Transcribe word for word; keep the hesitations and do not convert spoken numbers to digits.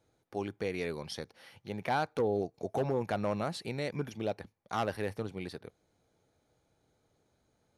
πολύ περίεργων σετ. Γενικά το, ο common κανόνας είναι μην τους μιλάτε. Αν δεν χρειαστεί να τους μιλήσετε.